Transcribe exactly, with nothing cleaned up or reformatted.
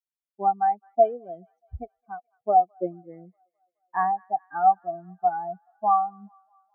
For my playlist, Hip Hop Club Bangers, add the album by Fong